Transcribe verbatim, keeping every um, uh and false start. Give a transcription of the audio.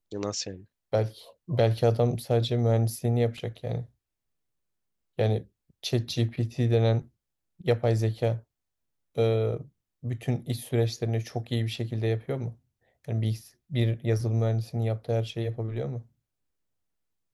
Ya nasıl yani? Belki belki adam sadece mühendisliğini yapacak yani. Yani ChatGPT denen yapay zeka e, bütün iş süreçlerini çok iyi bir şekilde yapıyor mu? Yani bir, bir yazılım mühendisinin yaptığı her şeyi yapabiliyor mu?